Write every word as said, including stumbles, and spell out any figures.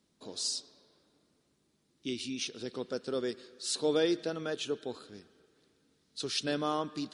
kos. Ježíš řekl Petrovi, schovej ten meč do pochvy, což nemám pít